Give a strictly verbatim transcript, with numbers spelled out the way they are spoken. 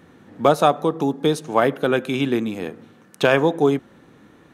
बस आपको toothpaste white colour की ही लेनी है, चाहे वो कोई